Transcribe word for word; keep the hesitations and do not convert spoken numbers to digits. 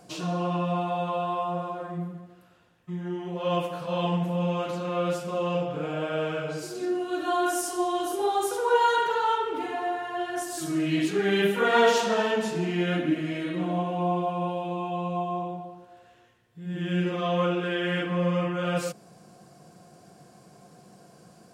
shine. You of comfort as the best, you the soul's most welcome guest, sweet refreshment here below. In our labor rest.